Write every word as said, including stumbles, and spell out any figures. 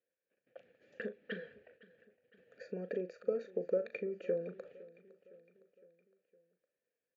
смотреть сказку гадкий утенок